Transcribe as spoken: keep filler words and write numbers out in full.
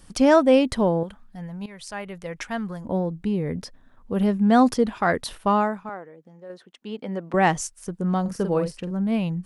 The tale they told, and the mere sight of their trembling old beards, would have melted hearts far harder than those which beat in the breasts of the monks of Oyster le Main.